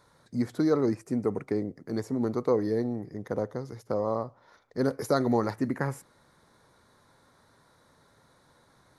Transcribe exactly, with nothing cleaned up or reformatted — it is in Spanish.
y estudié algo distinto porque en, en ese momento todavía en, en Caracas estaba, era- estaban como las típicas